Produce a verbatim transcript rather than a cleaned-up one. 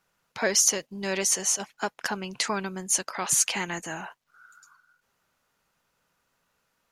posted notices of upcoming tournaments across Canada.